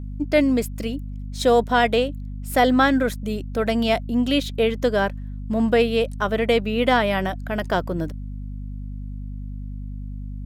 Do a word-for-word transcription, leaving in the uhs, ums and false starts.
Washington Mistry, ശോഭ ഡെ, സൽമാൻ റുഷ്ദി തുടങ്ങിയ English എഴുത്തുകാർ മുംബൈയെ അവരുടെ വീടായാണ് കണക്കാക്കുന്നത്.